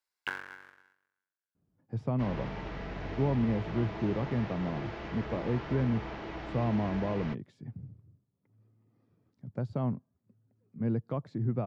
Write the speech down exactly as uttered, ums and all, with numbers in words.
He sanoivat, tuo mies ryhtyi rakentamaan, mutta ei kyennyt saamaan valmiiksi. Ja tässä on meille kaksi hyvää